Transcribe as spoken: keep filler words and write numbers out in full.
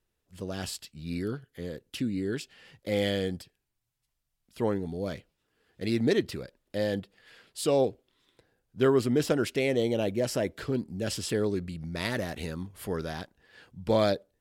the last year, uh, two years, and throwing them away. And he admitted to it. And so there was a misunderstanding, and I guess I couldn't necessarily be mad at him for that. But